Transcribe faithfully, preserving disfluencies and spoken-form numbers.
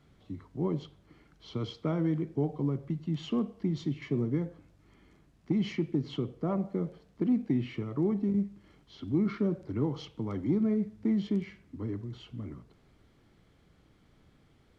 войск составили около пятисот тысяч человек, тысяча пятьсот танков, три тысячи орудий, свыше трех с половиной тысяч боевых самолетов.